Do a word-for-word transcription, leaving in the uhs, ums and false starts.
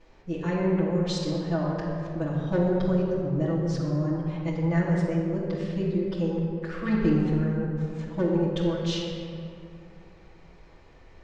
The iron door still held, but a whole plate of metal was gone, and now as they looked, a figure came creeping through, holding a torch.